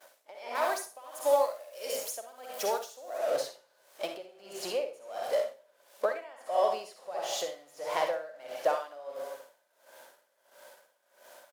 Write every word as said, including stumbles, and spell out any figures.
And, and how responsible is someone like George Soros in getting these D As elected? We're going to ask all these questions to Heather McDonald.